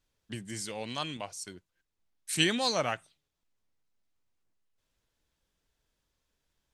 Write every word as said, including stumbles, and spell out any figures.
bir dizi, ondan mı bahsediyor? Film olarak